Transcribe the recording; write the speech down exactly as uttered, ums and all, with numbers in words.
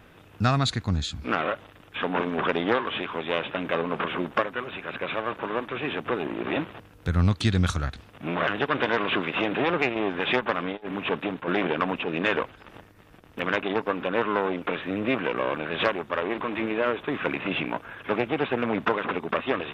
Nada más que con eso. Nada. Somos mujer y yo, los hijos ya están cada uno por su parte, las hijas casadas, por lo tanto sí se puede vivir bien. Pero no quiere mejorar. Bueno, yo con tener lo suficiente. Yo lo que deseo para mí es mucho tiempo libre, no mucho dinero. De manera que yo con tener lo imprescindible, lo necesario para vivir con dignidad, estoy felicísimo. Lo que quiero es tener muy pocas preocupaciones.